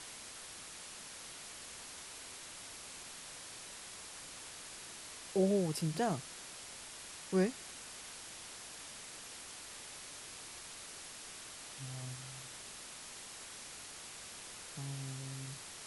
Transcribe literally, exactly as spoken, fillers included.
오, 진짜? 왜? 어, 어,